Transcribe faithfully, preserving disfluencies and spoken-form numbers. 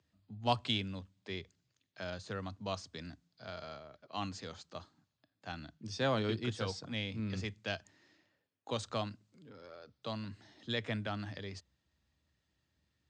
vakiinnutti äh, Sir Matt Busbyn äh, ansiosta tämän se on jo ykkösjoukko. Niin, mm. ja sitten koska äh, ton legendan eli